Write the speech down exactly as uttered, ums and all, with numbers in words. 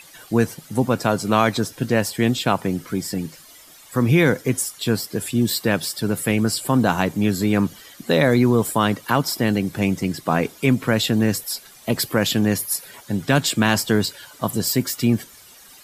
with Wuppertal's largest pedestrian shopping precinct. From here, it's just a few steps to the famous Von der Heydt Museum. There you will find outstanding paintings by Impressionists, Expressionists, and Dutch masters of the sixteenth